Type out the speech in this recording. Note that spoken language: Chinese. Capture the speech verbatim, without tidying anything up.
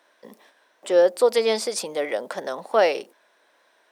觉得做这件事情的人可能会